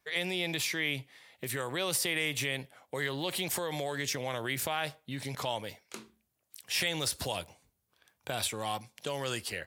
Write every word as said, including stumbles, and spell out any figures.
you're in the industry, if you're a real estate agent, or you're looking for a mortgage and want to refi, you can call me. Shameless plug. Pastor Rob, don't really care.